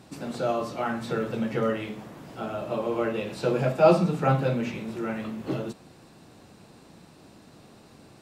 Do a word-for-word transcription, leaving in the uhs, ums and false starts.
themselves aren't sort of the majority uh, of, of our data. So we have thousands of front-end machines running uh,